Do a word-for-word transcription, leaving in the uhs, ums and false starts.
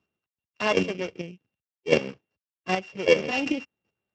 Absolutely. Yeah. Absolutely. Thank you